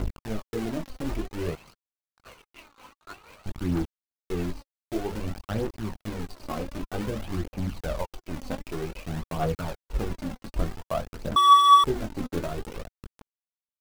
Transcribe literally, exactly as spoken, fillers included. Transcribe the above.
yang terminal sampai dua. Greed is for the entirety of human society, and then to reduce their oxygen saturation by about thirty to twenty-five percent. I think that's a good idea.